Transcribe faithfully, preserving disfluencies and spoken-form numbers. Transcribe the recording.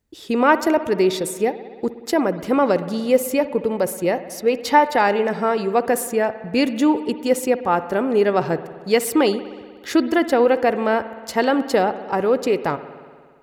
हिमाचलप्रदेशस्य उच्चमध्यमवर्गीयस्य कुटुम्बस्य स्वेच्छाचारिणः युवकस्य बिर्जू इत्यस्य पात्रं निरवहत्, यस्मै क्षुद्रचौरकर्म छलं च अरोचेताम्।